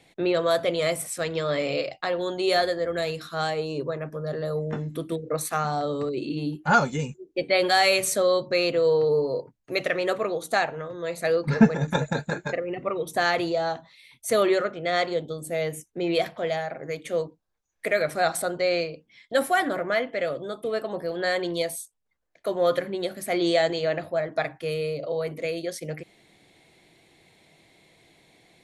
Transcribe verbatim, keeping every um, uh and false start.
Mi mamá tenía ese sueño de algún día tener una hija y, bueno, ponerle un tutú rosado y Ah, ok. que tenga eso, pero me terminó por gustar, ¿no? No es algo que, bueno, fue, me terminó por gustar y ya se volvió rutinario, entonces mi vida escolar, de hecho, creo que fue bastante, no fue anormal, pero no tuve como que una niñez como otros niños que salían y iban a jugar al parque o entre ellos, sino que